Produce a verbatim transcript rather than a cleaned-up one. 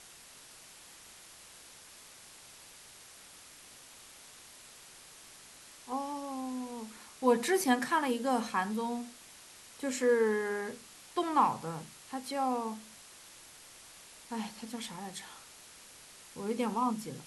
哦，我之前看了一个韩综，就是动脑的，它叫，哎，它叫啥来着？我有点忘记了。